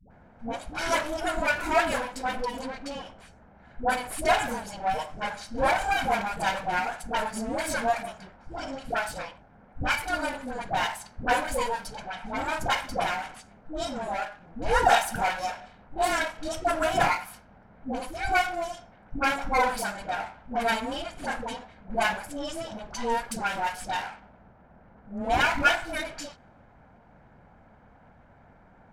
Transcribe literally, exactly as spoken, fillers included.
When it starts losing weight, like growth hormone will die out, while it's losing weight and completely frustrating. After learning from the best, I was able to get my hormones back to balance, eat more, do less cardio, and keep the weight off. And if you're like me, I'm always on the go, when I needed something that was easy and tailored to my lifestyle. Now I'm here to teach